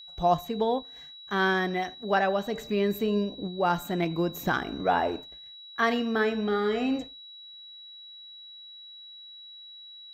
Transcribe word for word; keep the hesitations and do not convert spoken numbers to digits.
possible. And what I was experiencing wasn't a good sign, right? And in my mind,